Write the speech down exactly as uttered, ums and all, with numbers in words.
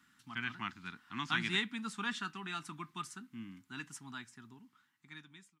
ಮಾಡ್ತಿದ್ದಾರೆ. A P ಇಂದ Suresh Rathore also good person, ದಲಿತ ಸಮುದಾಯಕ್ಕೆ ಸೇರಿದವರು. ಯಾಕಂದ್ರೆ ಇದು ಮೀಸಲು